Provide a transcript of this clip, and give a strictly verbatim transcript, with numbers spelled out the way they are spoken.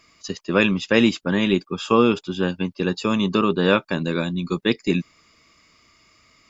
tehti valmis välispaneelid koos soojustuse, ventilatsioonitorude ja akendega ning objektil